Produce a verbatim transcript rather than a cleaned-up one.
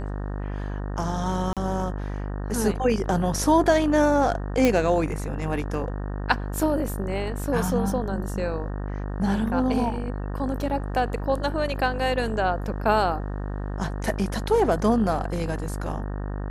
ああ、すはい。ごい、あの、壮大な映画が多いですよね、割と。あ、そうですね。そうそうそうなんですあよ。あ、なるほなんか、えど。ー、このキャラクターってこんな風に考えるんだとか、あ、た、え、例えばどんな映画ですか？